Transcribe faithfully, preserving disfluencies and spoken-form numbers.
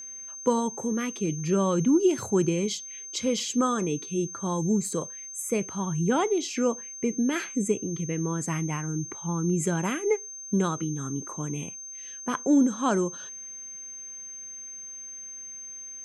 با کمک جادوی خودش چشمان کیکاووس و سپاهیانش رو به محض اینکه به مازندران پا میذارن نابینا میکنه و اونها رو